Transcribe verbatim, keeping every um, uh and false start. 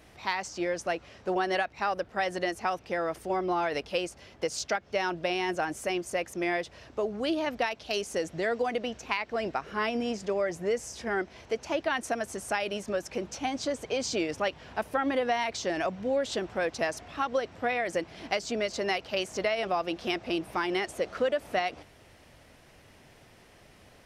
past years, like the one that upheld the president's health care reform law, or the case that struck down bans on same-sex marriage. But we have got cases they're going to be tackling behind these doors this term that take on some of society's most contentious issues, like affirmative action, abortion protests, public prayers, and as you mentioned, that case today involving campaign finance that could affect